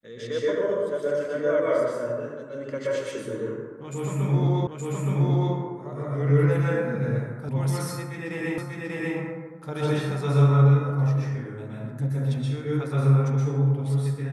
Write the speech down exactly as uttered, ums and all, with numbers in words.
Ee, şey yapalım. Sertifikalar varsa sende. Ben de birkaç bir şey söylerim. Dostum bu, dostum bu. Görülen motosikletlerin karışık kazaları çok çıkıyor. Yani dikkat edin. Kazalar çok çok motosikletlerin